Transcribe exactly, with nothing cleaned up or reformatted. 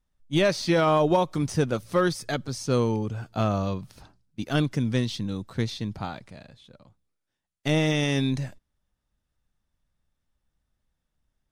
Yes, y'all. Welcome to the first episode of the Unconventional Christian Podcast Show. And